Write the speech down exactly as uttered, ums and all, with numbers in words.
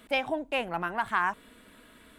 เจ๊คงเก่งละมั้งล่ะคะ